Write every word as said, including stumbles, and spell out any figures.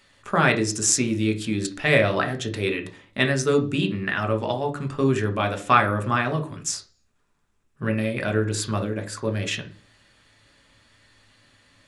Pride is to see the accused pale, agitated, and as though beaten out of all composure by the fire of my eloquence." Renee uttered a smothered exclamation.